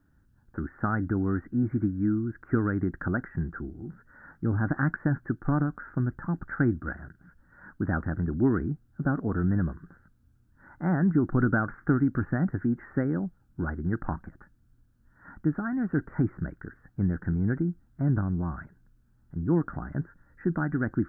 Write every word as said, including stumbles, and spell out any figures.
Through Sidedoor's easy-to-use, curated collection tools, you'll have access to products from the top trade brands without having to worry about order minimums. And you'll put about thirty percent of each sale right in your pocket. Designers are tastemakers in their community and online, and your clients should buy directly